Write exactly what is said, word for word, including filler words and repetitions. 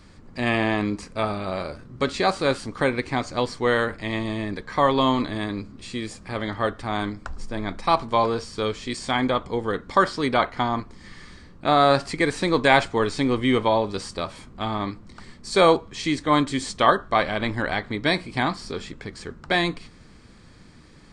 and uh, but she also has some credit accounts elsewhere and a car loan, and she's having a hard time staying on top of all this. So she signed up over at Parsley dot com uh, to get a single dashboard, a single view of all of this stuff. Um, so she's going to start by adding her Acme bank accounts. So she picks her bank.